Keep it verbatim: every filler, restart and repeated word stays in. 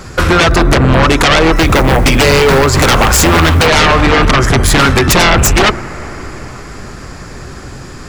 de datos de Mónica Biopi, como videos, grabaciones de audio, transcripciones de chats y